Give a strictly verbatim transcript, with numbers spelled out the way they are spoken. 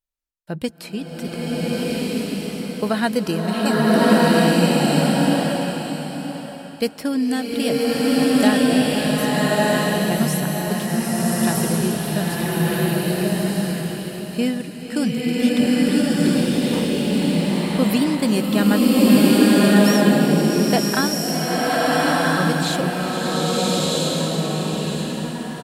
Vad betydde det? Och vad hade det med henne? Det tunna brevpappret där hon satt på knä framför det lilla fönstret. Hur kunde det ligga ett brev på vinden i ett gammalt hus där allt av ett tjock